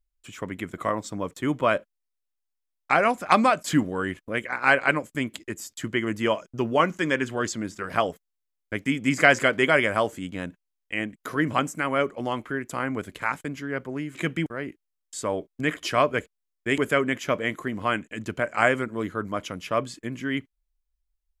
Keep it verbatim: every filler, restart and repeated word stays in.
we should probably give the Cardinals some love too. But I don't. Th- I'm not too worried. Like I, I don't think it's too big of a deal. The one thing that is worrisome is their health. Like these, these guys got, they got to get healthy again. And Kareem Hunt's now out a long period of time with a calf injury, I believe. Could be right. So Nick Chubb, like they without Nick Chubb and Kareem Hunt, it depend, I haven't really heard much on Chubb's injury.